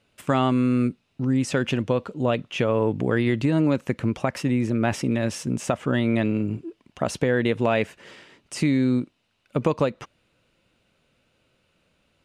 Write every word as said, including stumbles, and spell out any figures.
from research in a book like Job, where you're dealing with the complexities and messiness and suffering and prosperity of life, to a book like